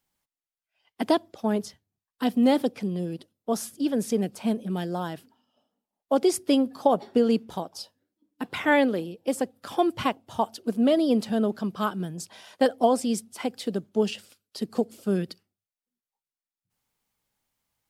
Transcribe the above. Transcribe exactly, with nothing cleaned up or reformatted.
At that point, I've never canoed or even seen a tent in my life, or this thing called billy pot. Apparently, it's a compact pot with many internal compartments that Aussies take to the bush to cook food.